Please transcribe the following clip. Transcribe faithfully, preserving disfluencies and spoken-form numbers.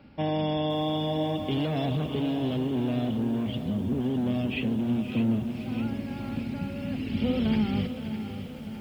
إله إلا الله وحده لا شريك له